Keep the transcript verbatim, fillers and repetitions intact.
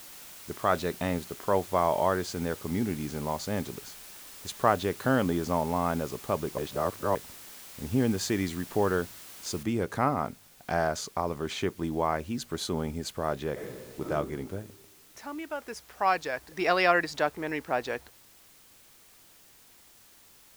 The project aims to profile artists and their communities in Los Angeles. This project currently is online as a public art. And here in the city's reporter, Sabiha Khan, asks Oliver Shipley why he's pursuing his project without getting paid. Tell me about this project, the L A Artist Documentary Project.